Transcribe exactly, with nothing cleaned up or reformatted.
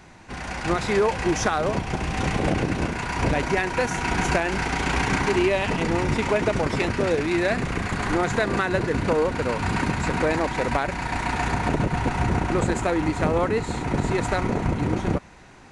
no ha sido usado. Las llantas están, diría, en un cincuenta por ciento de vida. No están malas del todo, pero se pueden observar. Los estabilizadores sí están y lucen